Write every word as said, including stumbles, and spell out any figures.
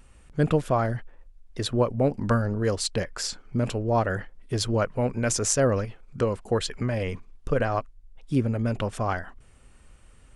Mental fire is what won't burn real sticks. Mental water is what won't necessarily, though of course it may, put out even a mental fire.